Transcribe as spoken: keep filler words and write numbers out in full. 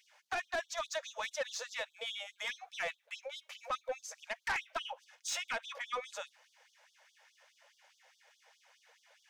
单单就这个违建的事件，你两百零一平方公尺给它盖到七百多平方公尺，